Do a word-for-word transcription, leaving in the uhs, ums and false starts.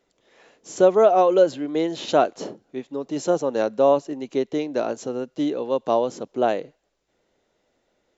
Several outlets remain shut with notices on their doors indicating the uncertainty over power supply